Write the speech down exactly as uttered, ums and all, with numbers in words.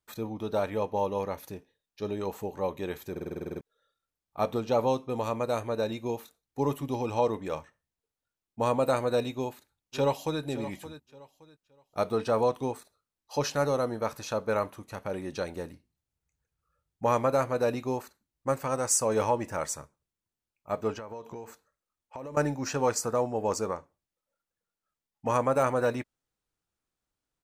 رفته بود و دریا بالا رفته جلوی افق را گرفته. عبدالجواد به محمد احمد علی گفت برو تو دهل‌ها رو بیار. محمد احمد علی گفت چرا خودت نمیری تو؟ عبدالجواد گفت خوش ندارم این وقت شب برم تو کپره جنگلی. محمد احمد علی گفت من فقط از سایه ها میترسم. عبدالجواد گفت حالا من این گوشه وایستادم و مواظبم. محمد احمد علی